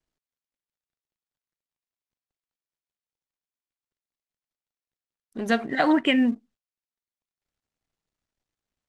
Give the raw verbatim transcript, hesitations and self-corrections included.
بالظبط. لا ويكند.